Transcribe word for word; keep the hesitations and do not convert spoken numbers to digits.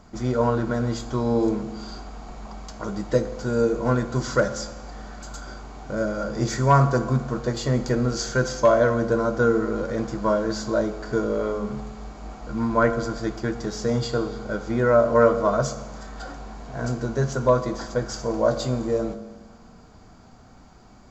We only managed to detect uh, only two threats. Uh, if you want a good protection, you can use Threatfire with another uh, antivirus like uh, Microsoft Security Essentials, Avira or Avast, and uh, that's about it. Thanks for watching. And